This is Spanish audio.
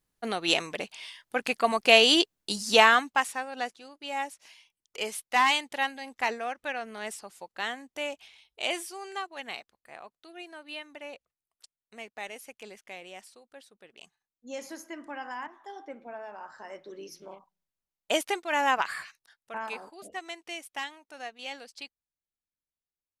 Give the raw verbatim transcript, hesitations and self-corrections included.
noviembre, porque como que ahí ya han pasado las lluvias, está entrando en calor, pero no es sofocante. Es una buena época. Octubre y noviembre me parece que les caería súper, súper bien. ¿Y eso es temporada alta o temporada baja de turismo? Es temporada baja, porque Ah, ok. justamente están todavía los chicos